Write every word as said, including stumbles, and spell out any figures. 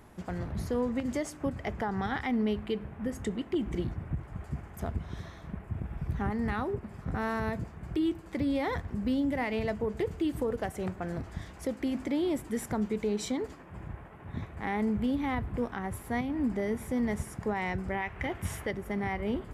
So we'll just put a comma and make it this to be T three. So and now uh, T three being array la potu T four ku assign pannum. So T three is this computation and we have to assign this in a square brackets, that is an array.